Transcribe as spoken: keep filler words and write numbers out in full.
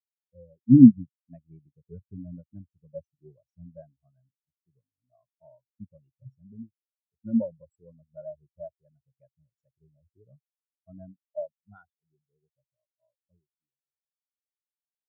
mindig megvédik a történelmet, nem csak a beszélővel szemben, hanem tudom, a, a Titaniccal szemben is, és nem abba szólnak bele, hogy felférnek a kettőnek szekrényajtóra, hanem a más egyéb dolgokat a, a hajósíjat.